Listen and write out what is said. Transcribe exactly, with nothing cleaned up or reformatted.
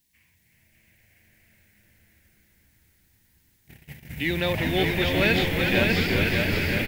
Do you know what a wolf whistle is?